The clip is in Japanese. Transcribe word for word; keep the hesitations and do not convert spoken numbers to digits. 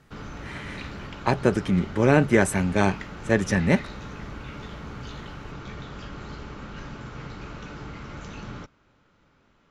会った時にボランティアさんが、さゆりちゃんね、